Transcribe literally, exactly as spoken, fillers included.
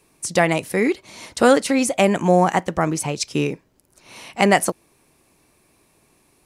to donate food, toiletries and more at the Brumbies H Q. And that's